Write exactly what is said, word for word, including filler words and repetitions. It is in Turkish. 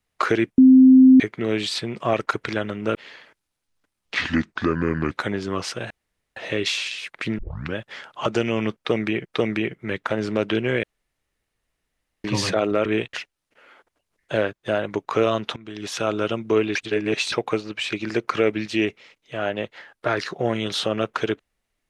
Kripto teknolojisinin arka planında kilitleme mekanizması, hash bilmem adını unuttuğum bir, unuttuğum bir mekanizma dönüyor ya. Bilgisayarlar ve evet, yani bu kuantum bilgisayarların böyle şeyleri çok hızlı bir şekilde kırabileceği, yani belki on yıl sonra kripto